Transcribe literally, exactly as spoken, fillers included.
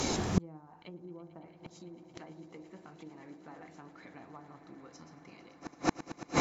Yeah, and it was like he like he texted something and I replied like some crap like one or two words or something like that.